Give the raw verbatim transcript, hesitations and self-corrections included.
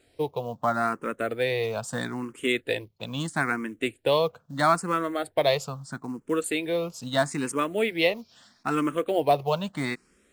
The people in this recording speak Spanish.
o como para tratar de hacer un hit en, en Instagram, en TikTok. Ya va a ser más, más para eso, o sea, como puros singles. Y ya si les va muy bien, a lo mejor como Bad Bunny, que